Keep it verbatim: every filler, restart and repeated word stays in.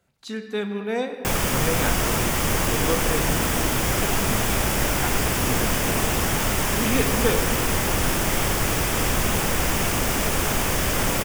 질 때문에 진행이 안 되고 이게 근데